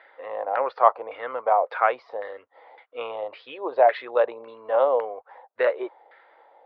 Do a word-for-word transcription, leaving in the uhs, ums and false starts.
and I was talking to him about Tyson, and he was actually letting me know that it